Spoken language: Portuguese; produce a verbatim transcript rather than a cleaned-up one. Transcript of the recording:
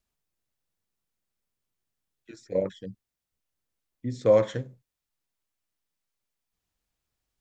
Que sorte, hein? Que sorte, hein?